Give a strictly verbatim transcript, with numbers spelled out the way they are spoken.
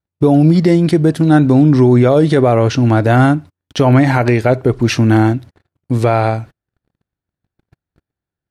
به امید اینکه بتونن به اون رویایی که براش اومدن جامعه حقیقت بپوشونن و